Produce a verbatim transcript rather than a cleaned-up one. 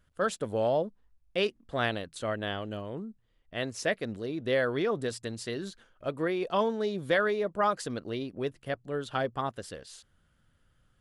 First of all, eight planets are now known, and secondly, their real distances agree only very approximately with Kepler's hypothesis.